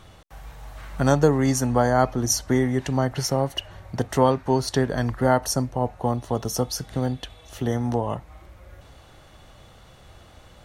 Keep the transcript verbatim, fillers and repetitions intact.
Another reason why Apple is superior to Microsoft, the troll posted and grabbed some popcorn for the subsequent flame war.